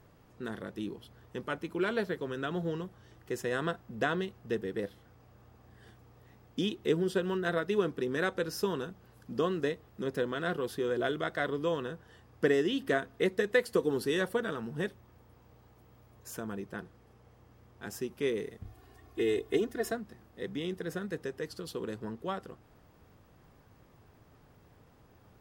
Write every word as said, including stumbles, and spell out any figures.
narrativos. En particular les recomendamos uno que se llama Dame de beber. Y es un sermón narrativo en primera persona donde nuestra hermana Rocío del Alba Cardona predica este texto como si ella fuera la mujer samaritana. Así que eh, es interesante, es bien interesante este texto sobre Juan cuatro.